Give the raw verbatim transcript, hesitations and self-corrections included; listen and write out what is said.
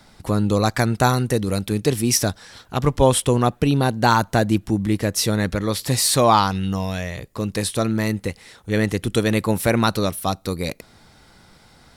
quando la cantante durante un'intervista ha proposto una prima data di pubblicazione per lo stesso anno e contestualmente ovviamente tutto viene confermato dal fatto che